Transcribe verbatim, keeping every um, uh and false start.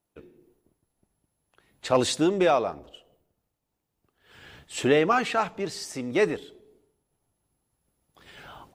Çalıştığım bir alandır. Süleyman Şah bir simgedir.